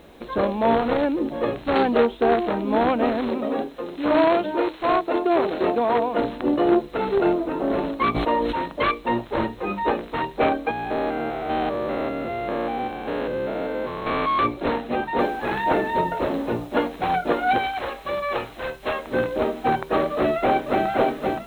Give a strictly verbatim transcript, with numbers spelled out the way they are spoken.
Some morning, find yourself in morning. Your sweet papa's gonna be gone.